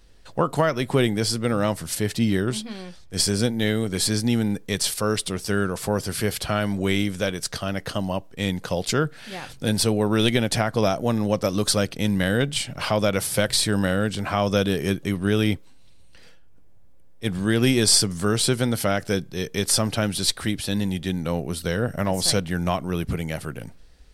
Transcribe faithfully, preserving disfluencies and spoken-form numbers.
We're quietly quitting. This has been around for fifty years. Mm-hmm. This isn't new. This isn't even its first or third or fourth or fifth time wave that it's kind of come up in culture. Yeah. And so we're really going to tackle that one and what that looks like in marriage, how that affects your marriage, and how that it, it, it really, it really is subversive in the fact that it, it sometimes just creeps in and you didn't know it was there. And all That's of a sudden right. you're not really putting effort in.